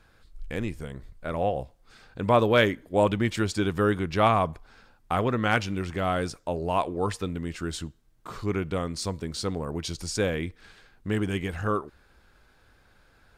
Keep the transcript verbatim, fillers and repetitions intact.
anything at all. And by the way, while Demetrius did a very good job, I would imagine there's guys a lot worse than Demetrius who could have done something similar, which is to say, maybe they get hurt